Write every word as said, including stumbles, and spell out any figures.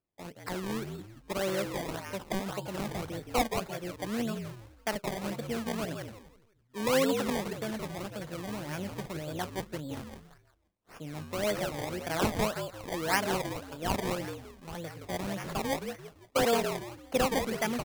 ahí creo que las cosas un poco más abiertas, abrir camino para que la gente piense en eso. Lo único que necesita una persona que entienda monogama es que se le dé la oportunidad. Si no puede desarrollar el trabajo, ayudarlo, apoyarlo, no le espera necesario, pero creo que necesitamos